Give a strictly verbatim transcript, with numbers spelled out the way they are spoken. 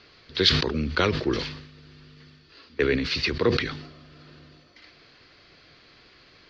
Entonces, por un cálculo de beneficio propio,